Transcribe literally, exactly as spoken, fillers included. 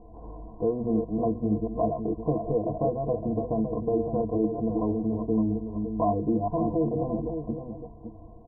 They're even making it like, it says here, a first person defense of those surveys and opposing machines by the campaign against